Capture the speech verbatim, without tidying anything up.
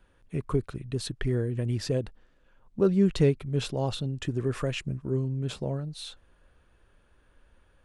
It quickly disappeared, and he said, "Will you take Miss Lawson to the refreshment room, Miss Lawrence?"